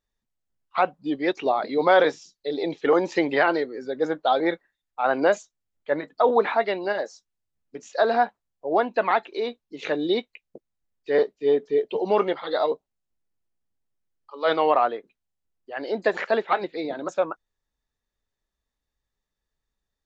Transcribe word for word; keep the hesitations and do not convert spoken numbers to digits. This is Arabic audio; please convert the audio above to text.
حد بيطلع يمارس الانفلونسنج، يعني اذا جاز التعبير، على الناس، كانت اول حاجه الناس بتسالها هو انت معاك ايه يخليك ت- ت- ت- تامرني بحاجه، او الله ينور عليك، يعني انت تختلف عني في ايه؟ يعني مثلا